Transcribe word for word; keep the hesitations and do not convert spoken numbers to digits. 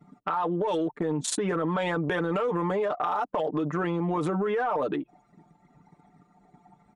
I woke and seeing a man bending over me, I thought the dream was a reality.